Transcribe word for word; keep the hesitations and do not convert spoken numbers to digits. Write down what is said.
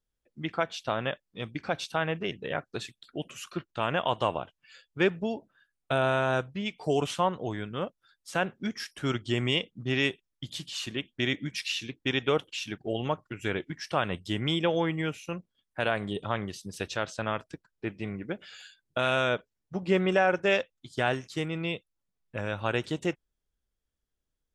birkaç tane, ya birkaç tane değil de yaklaşık otuz kırk tane ada var. Ve bu e, bir korsan oyunu. Sen üç tür gemi, biri iki kişilik, biri üç kişilik, biri dört kişilik olmak üzere üç tane gemiyle oynuyorsun. Herhangi hangisini seçersen artık, dediğim gibi. E, Bu gemilerde yelkenini e, hareket